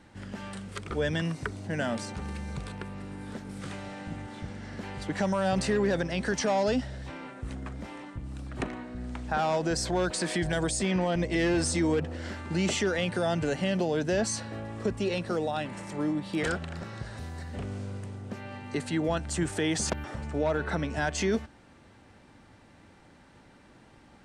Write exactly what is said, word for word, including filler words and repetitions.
women, who knows. So we come around here, we have an anchor trolley. How this works, if you've never seen one, is you would leash your anchor onto the handle or this, put the anchor line through here. If you want to face the water coming at you,